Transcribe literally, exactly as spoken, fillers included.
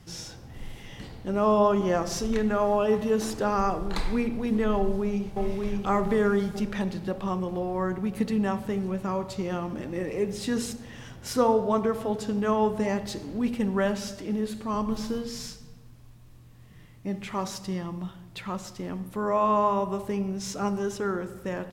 And oh yes, you know, I just, uh, we, we know we, we are very dependent upon the Lord. We could do nothing without him. And it, it's just so wonderful to know that we can rest in his promises and trust him, trust him for all the things on this earth that